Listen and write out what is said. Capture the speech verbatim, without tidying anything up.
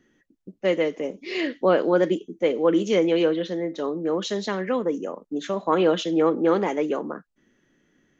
对对对，我我的理，对我理解的牛油就是那种牛身上肉的油。你说黄油是牛牛奶的油吗？